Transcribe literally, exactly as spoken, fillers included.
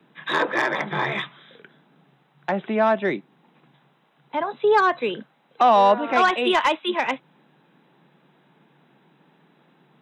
I'm coming for you. I see Audrey. I don't see Audrey. Oh, look, I, oh, I see her. I see her. I